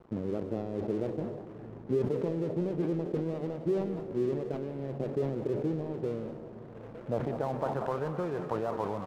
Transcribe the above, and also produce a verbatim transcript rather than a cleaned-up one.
Bueno, el Barça es el Barça. Y después con vecinos sí que hemos tenido alguna acción y viene también esa acción entre sí, ¿no? Que nos quita un pase por dentro y después ya, pues bueno,